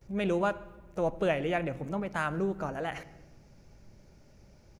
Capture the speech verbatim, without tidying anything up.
ไม่รู้ว่าตัวเปื่อยหรือยังเดี๋ยวผมต้องไปตามลูกก่อนแล้วแหละ